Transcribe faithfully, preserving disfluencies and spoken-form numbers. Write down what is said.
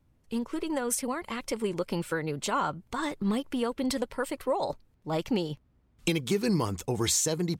including those who aren't actively looking for a new job, but might be open to the perfect role, like me. In a given month, over seventy